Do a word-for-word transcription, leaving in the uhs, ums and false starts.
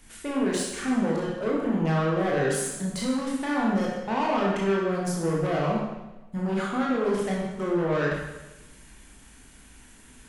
Fingers trembled at opening our letters until we found that all our dear ones were well, and we heartily thanked the Lord.